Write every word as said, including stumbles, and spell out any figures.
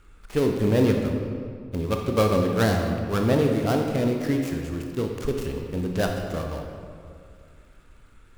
killed too many of them, and he looked about on the ground, where many of the uncanny creatures were still twitching in the death struggle.